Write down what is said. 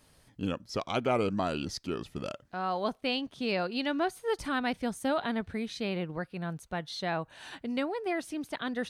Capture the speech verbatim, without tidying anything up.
You know, so I got to admire your skills for that. Oh, well, thank you. You know, most of the time I feel so unappreciated working on Spud's show. No one there seems to under-